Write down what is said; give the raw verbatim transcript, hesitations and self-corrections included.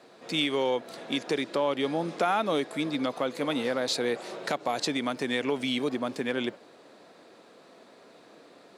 il territorio montano e quindi in una qualche maniera essere capace di mantenerlo vivo, di mantenere le